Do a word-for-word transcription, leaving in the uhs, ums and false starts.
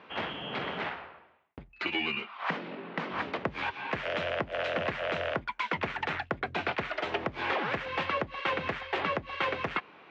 To the limit.